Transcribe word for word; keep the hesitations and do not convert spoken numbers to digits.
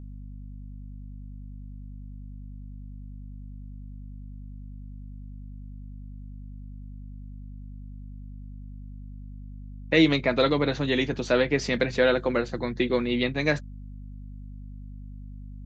Hey, me encantó la conversación, Yelisa. Tú sabes que siempre es chévere la conversa contigo. Ni bien tengas